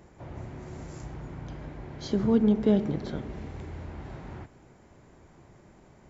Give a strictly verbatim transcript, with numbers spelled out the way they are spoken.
сегодня пятница